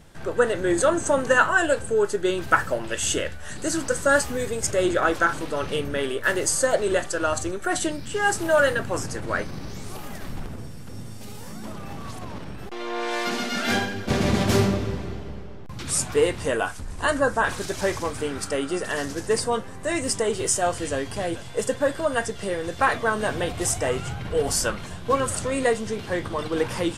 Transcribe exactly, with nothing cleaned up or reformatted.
But when it moves on from there, I look forward to being back on the ship. This was the first moving stage I battled on in Melee, and it certainly left a lasting impression, just not in a positive way. Spear Pillar. And we're back with the Pokemon themed stages, and with this one, though the stage itself is okay, it's the Pokemon that appear in the background that make this stage awesome. One of three legendary Pokemon will occasionally